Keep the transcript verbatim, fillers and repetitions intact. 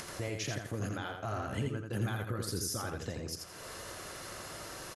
They checked for the uh, hematocrosis side of things.